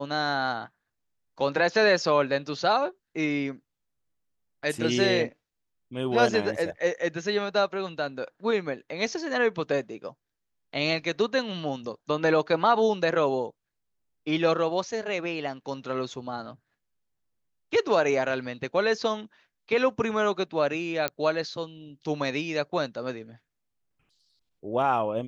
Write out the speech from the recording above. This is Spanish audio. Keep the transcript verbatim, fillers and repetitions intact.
una, contra ese desorden, tú sabes, y Sí, entonces, muy no, sí, buena e- esa. e- entonces yo me estaba preguntando, Wilmer, en ese escenario hipotético, en el que tú tengas un mundo donde lo que más abunda es robot, y los robots se rebelan contra los humanos, ¿qué tú harías realmente? ¿Cuáles son, qué es lo primero que tú harías? ¿Cuáles son tus medidas? Cuéntame, dime. Wow,